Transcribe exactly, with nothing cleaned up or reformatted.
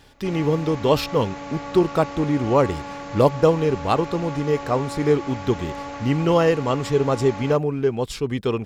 চুক্তি নিবন্ধ দশ নং উত্তর কাট্টলীর ওয়ার্ডে লকডাউনের বারোতম দিনে কাউন্সিলের উদ্যোগে নিম্ন আয়ের মানুষের মাঝে বিনামূল্যে মৎস্য বিতরণ